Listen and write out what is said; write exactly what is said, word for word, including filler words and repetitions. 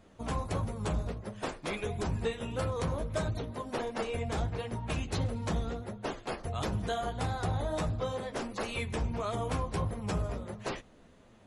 నేను గుండెల్లో దాచుకున్ననే నా కంటి చెమ్మ అందాల పరంజీ బొమ్మ